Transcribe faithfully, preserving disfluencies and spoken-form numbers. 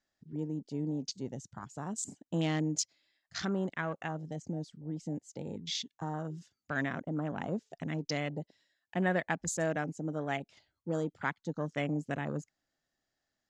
really do need to do this process. And coming out of this most recent stage of burnout in my life, and I did another episode on some of the like really practical things that I was